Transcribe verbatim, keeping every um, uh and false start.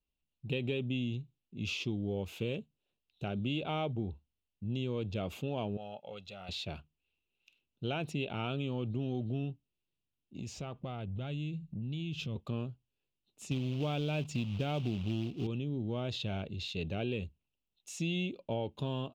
gẹ́gẹ́ bí ìṣòwò ọ̀fẹ́ tàbí ààbò ní ọjà fún àwọn ọjà àṣà. Láti àárín ọdún ogún, ìsapá àgbáyé ní ìṣọ̀kan ti wá láti dáàbò bo onírúurú àṣà ìṣẹ̀dálẹ̀ tí ọ̀kan